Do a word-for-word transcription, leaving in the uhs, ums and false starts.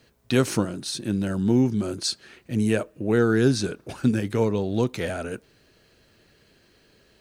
difference in their movements, and yet where is it when they go to look at it?